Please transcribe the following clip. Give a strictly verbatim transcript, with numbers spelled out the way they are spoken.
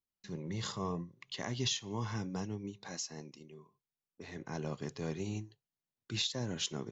تون میخوام که اگه شما هم منو میپسندین و به هم علاقه دارین بیشتر آشنا